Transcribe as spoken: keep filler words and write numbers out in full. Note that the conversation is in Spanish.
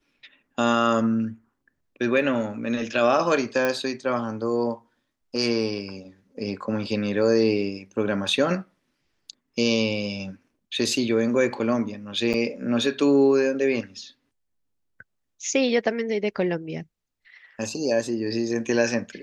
Am, pues bueno, en el trabajo ahorita estoy trabajando eh, eh, como ingeniero de programación. Eh, sé si yo vengo de Colombia, no sé, no sé tú de dónde vienes. Sí, yo también soy de Colombia. Así, así, yo sí sentí el acento.